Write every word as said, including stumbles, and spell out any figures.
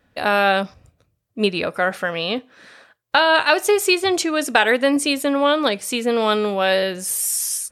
uh, mediocre for me. Uh, I would say season two was better than season one. Like, season one was